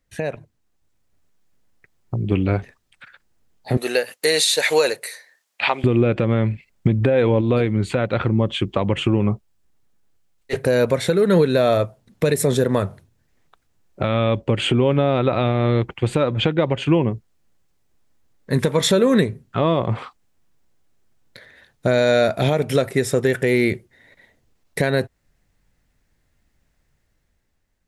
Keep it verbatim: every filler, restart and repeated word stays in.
خير. الحمد لله. الحمد لله، ايش احوالك؟ الحمد لله تمام. متضايق والله من ساعة آخر ماتش بتاع برشلونة. فريق برشلونة ولا باريس سان جيرمان؟ آه برشلونة، لا آه كنت بس- بشجع برشلونة. انت برشلوني؟ اه. آه هارد لك يا صديقي. كانت